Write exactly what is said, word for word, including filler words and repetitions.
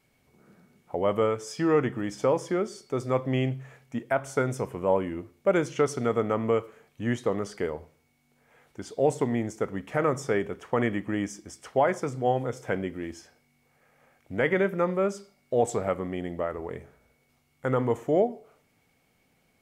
However, zero degrees Celsius does not mean the absence of a value, but is just another number used on a scale. This also means that we cannot say that twenty degrees is twice as warm as ten degrees. Negative numbers also have a meaning, by the way. And number four,